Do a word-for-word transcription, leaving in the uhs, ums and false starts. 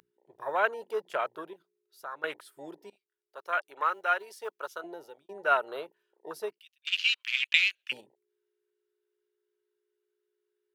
भवानी के चातुर्य, सामयिक स्फूर्ति तथा ईमानदारी से प्रसन्न जमींदार ने उसे कितनी ही भेंटें दी।